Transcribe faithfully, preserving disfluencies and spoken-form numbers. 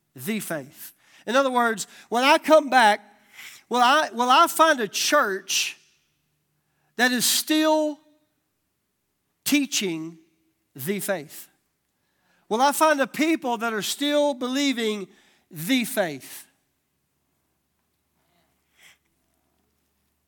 The faith. In other words, when I come back, will I, will I find a church that is still teaching the faith? Will I find a people that are still believing the faith?